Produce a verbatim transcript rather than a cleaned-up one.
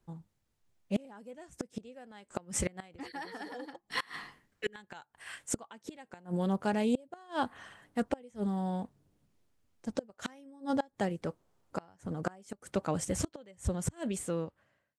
えー、上げ出すとキリがないかもしれないですけど、そのなんかすごい明らかなものから言えば、やっぱりその例えば買い物だったりとか、その外食とかをして外でそのサービスを